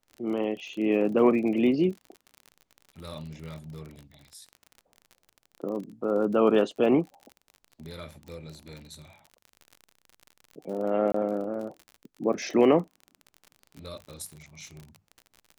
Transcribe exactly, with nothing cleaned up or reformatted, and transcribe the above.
ماشي. دوري انجليزي؟ لا مش بيلعب في الدوري الانجليزي. طب دوري اسباني؟ بيلعب في الدوري الاسباني صح. آه برشلونة؟ لا يا اسطى مش برشلونة.